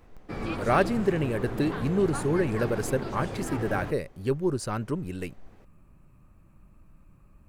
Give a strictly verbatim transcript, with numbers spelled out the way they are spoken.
ராஜேந்திரனை அடுத்து இன்னொரு சோழ இளவரசர் ஆட்சி செய்ததாக எவ்வொரு சான்றும் இல்லை.